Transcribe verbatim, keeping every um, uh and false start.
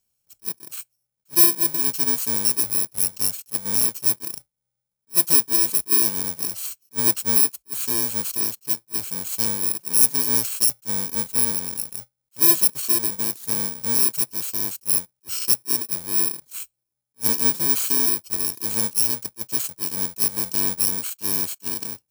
Today we'll be introducing another whole podcast of Mailtoper. Mailtoper is a whole universe in which multiple shows and stories take place in the same world and often intersect and inform one another. Today's episode will be from the Mailtoper series called The Shepherd of Worlds. An infamous serial killer is invited to participate in a deadly game by a mysterious deity.